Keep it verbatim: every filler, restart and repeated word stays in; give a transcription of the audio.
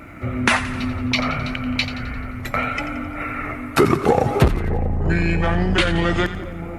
มีหนังแดงและ